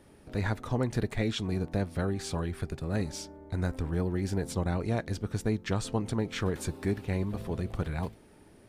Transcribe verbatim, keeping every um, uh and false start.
They have commented occasionally that they're very sorry for the delays, and that the real reason it's not out yet is because they just want to make sure it's a good game before they put it out.